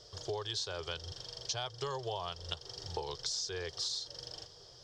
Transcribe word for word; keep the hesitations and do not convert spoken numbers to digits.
forty-seven, Chapter one, Book six.